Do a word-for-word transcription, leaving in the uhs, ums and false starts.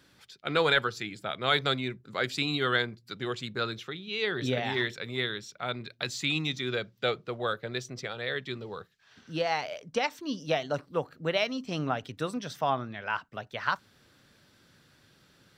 And no one ever sees that. Now I've known you, I've seen you around the R T E buildings for years yeah. and years and years. And I've seen you do the, the, the work and listen to you on air doing the work. Yeah, definitely. Yeah, look, look, with anything, like, it doesn't just fall in your lap. Like, you have